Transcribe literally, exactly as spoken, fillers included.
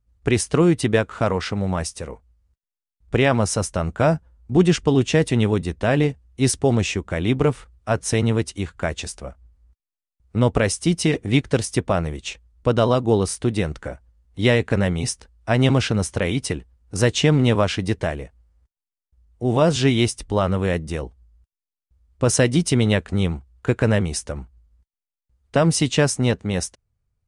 Пристрою тебя к хорошему мастеру. Прямо со станка будешь получать у него детали и с помощью калибров оценивать их качество. Но простите, Виктор Степанович, подала голос студентка, я экономист, а не машиностроитель, зачем мне ваши детали? У вас же есть плановый отдел. Посадите меня к ним, к экономистам. Там сейчас нет мест.